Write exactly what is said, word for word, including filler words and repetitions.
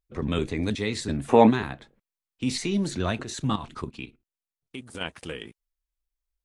promoting the JSON format. He seems like a smart cookie. Exactly.